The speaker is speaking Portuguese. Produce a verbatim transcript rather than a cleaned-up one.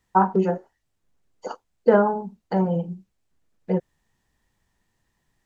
Ah, já. Então, é,